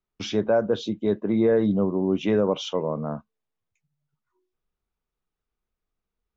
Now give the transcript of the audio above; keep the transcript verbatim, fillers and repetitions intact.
Societat de Psiquiatria i Neurologia de Barcelona.